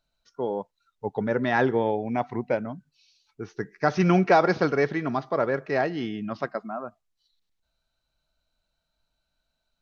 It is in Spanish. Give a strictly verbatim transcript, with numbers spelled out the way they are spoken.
o, o comerme algo, una fruta, ¿no? Este, casi nunca abres el refri nomás para ver qué hay y no sacas nada.